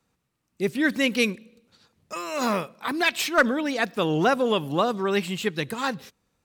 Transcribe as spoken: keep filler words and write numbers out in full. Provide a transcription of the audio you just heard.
If you're thinking, ugh, I'm not sure I'm really at the level of love relationship that God